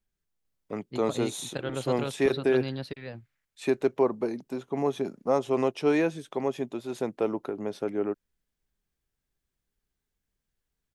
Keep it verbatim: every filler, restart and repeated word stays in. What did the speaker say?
Y, cua- y- Entonces pero los son otros, los otros siete, niños sí bien. siete por veinte es como, cien- ah, son ocho días y es como ciento sesenta lucas me salió. lo-